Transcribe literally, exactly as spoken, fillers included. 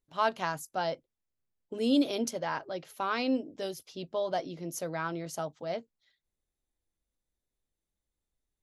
podcast, but lean into that. Like, find those people that you can surround yourself with.